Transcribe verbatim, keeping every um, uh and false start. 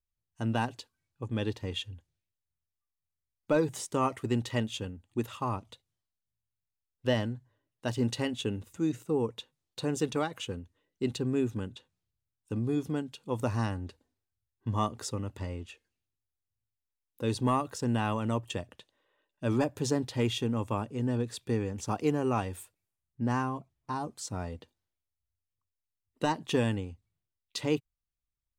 and that of meditation. Both start with intention, with heart. Then, that intention through thought turns into action, into movement, the movement of the hand, marks on a page. Those marks are now an object, a representation of our inner experience, our inner life, now outside. That journey, take